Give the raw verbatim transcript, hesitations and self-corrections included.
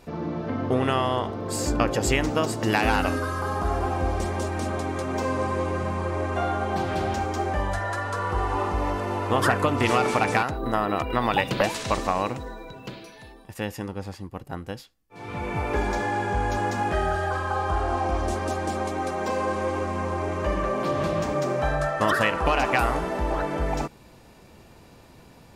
Unos ochocientos Lagar. Vamos a continuar por acá. No, no, no molestes, por favor. Estoy haciendo cosas importantes. Vamos a ir por acá.